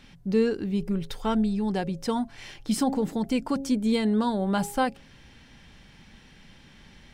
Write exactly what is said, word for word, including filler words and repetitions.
deux virgule trois millions d'habitants qui sont confrontés quotidiennement au massacre.